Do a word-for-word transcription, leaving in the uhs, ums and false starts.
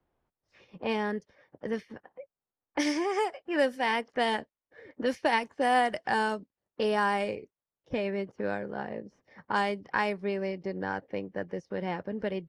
And the the fact that the fact that um, A I came into our lives, I I really did not think that this would happen, but it